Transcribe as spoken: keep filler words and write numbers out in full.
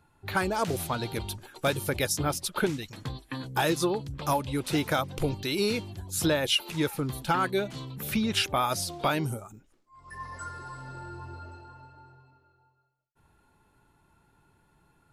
keine Abo-Falle gibt, weil du vergessen hast zu kündigen. Also audiotheka.de slash vier fünf Tage. Viel Spaß beim Hören.